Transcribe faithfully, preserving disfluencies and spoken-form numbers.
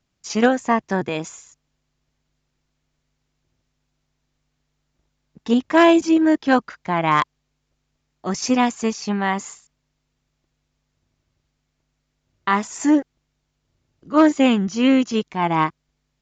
城里です。議会事務局からお知らせします。明日午前じゅうじから